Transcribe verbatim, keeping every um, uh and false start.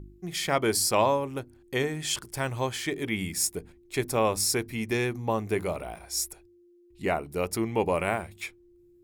این شب سال عشق تنها شعریست که تا سپیده ماندگار است. یلداتون مبارک.